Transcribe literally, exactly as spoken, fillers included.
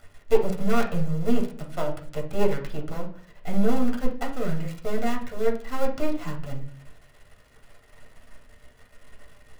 It was not in the least the fault of the theater people, and no one could ever understand afterwards how it did happen.